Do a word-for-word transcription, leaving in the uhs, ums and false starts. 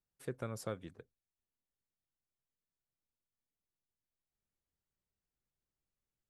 afetando a sua vida?